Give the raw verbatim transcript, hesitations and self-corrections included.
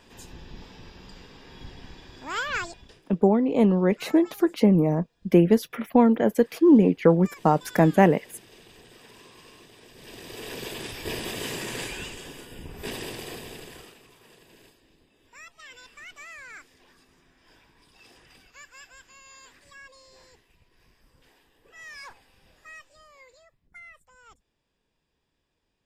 Born in Richmond, Virginia, Davis performed as a teenager with Bob's Gonzales.